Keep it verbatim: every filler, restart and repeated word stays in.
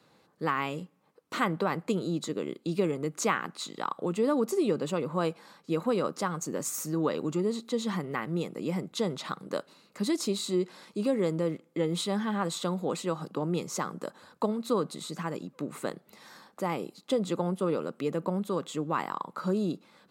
来判断定义这个人一个人的价值啊。我觉得我自己有的时候也会也会有这样子的思维，我觉得这是很难免的，也很正常的。可是其实一个人的人生和他的生活是有很多面向的，工作只是他的一部分。在正职工作有了别的工作之外啊，可以